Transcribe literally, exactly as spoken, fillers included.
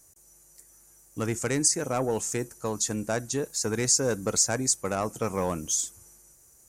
La diferència rau al fet que el xantatge s'adreça a adversaris per a altres raons.